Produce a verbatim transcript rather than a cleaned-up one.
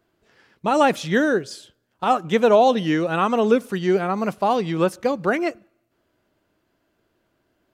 My life's yours. I'll give it all to you, and I'm going to live for you, and I'm going to follow you. Let's go. Bring it.